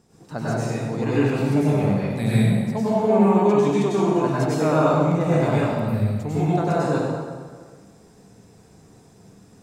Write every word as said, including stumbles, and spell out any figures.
단체 뭐 예를 들어서 성모경매 네. 성모경으로 조직적으로 단체가 은폐하면 네. 종목단체